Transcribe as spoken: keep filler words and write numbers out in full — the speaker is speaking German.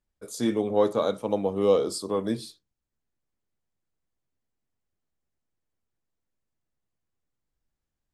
Erzählung heute einfach nochmal höher ist, oder nicht?